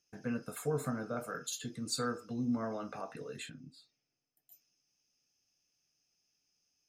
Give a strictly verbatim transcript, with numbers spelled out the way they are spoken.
have been at the forefront of efforts to conserve blue marlin populations.